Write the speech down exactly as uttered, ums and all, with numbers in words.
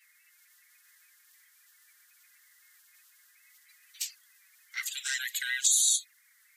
After that occurs